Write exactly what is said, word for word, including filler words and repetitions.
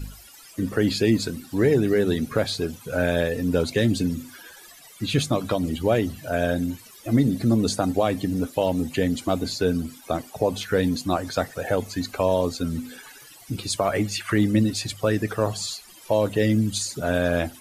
in pre-season. Really, really impressive uh, in those games, and he's just not gone his way. And I mean, you can understand why, given the form of James Maddison. That quad strain's not exactly helped his cause, and I think it's about eighty-three minutes he's played across four games. Uh,